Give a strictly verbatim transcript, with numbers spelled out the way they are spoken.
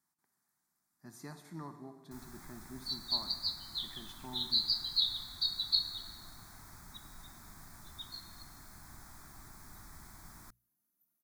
As the astronaut walked into the translucent pod, it transformed into